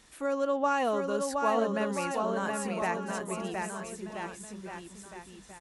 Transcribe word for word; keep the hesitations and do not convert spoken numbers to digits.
For a little while, those squalid memories will not seem back to the deep.